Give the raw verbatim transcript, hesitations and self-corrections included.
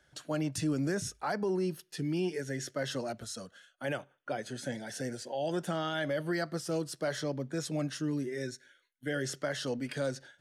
twenty-two. And this, I believe, to me, is a special episode. I know, guys, you're saying I say this all the time, every episode special, but this one truly is very special because